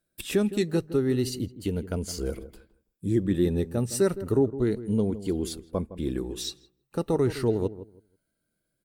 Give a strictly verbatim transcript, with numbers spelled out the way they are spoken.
Девчонки готовились идти на концерт. Юбилейный концерт группы Nautilus Pompilius, который шел вот